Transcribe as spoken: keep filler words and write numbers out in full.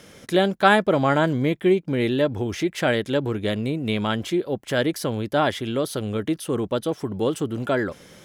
इतल्यान कांय प्रमाणांत मेकळीक मेळिल्ल्या भौशीक शाळेंतल्या भुरग्यांनी नेमांची औपचारीक संहिता आशिल्लो संघटीत स्वरुपाचो फुटबॉल सोदून काडलो.